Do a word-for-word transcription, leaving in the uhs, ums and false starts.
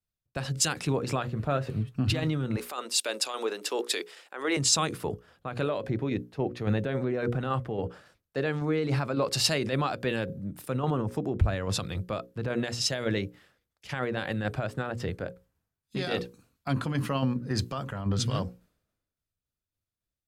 That's exactly what he's like in person. He's mm-hmm. genuinely fun to spend time with and talk to, and really insightful. Like a lot of people you talk to and they don't really open up, or they don't really have a lot to say. They might have been a phenomenal football player or something, but they don't necessarily carry that in their personality. But he yeah. did. And coming from his background as mm-hmm. well.